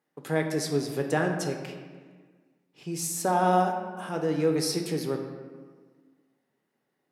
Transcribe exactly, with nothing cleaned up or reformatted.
who practice was Vedantic, he saw how the Yoga Sutras were